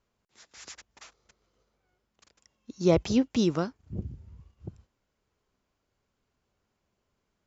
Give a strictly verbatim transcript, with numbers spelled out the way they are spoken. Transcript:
я пью пиво